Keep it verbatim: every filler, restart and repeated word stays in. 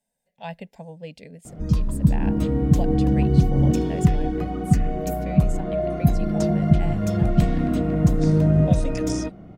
I could probably do with some tips about what to reach for in those moments if food is something that brings you comfort and nourishment. I think it's